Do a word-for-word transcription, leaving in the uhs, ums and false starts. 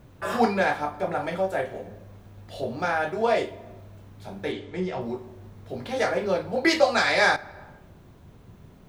คุณนะครับกำลังไม่เข้าใจผมผมมาด้วยสันติไม่มีอาวุธผมแค่อยากได้เงินผมผิดตรงไหนอ่ะ